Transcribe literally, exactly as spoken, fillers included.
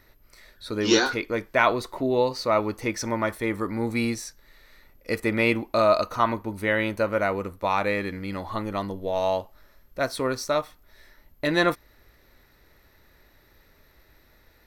So they yeah. would take, like, that was cool. So I would take some of my favorite movies. If they made a, a comic book variant of it, I would have bought it and, you know, hung it on the wall, that sort of stuff. And then, of